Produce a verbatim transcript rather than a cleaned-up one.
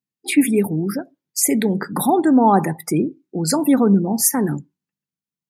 L'étuvier rouge s'est donc grandement adapté aux environnements salins.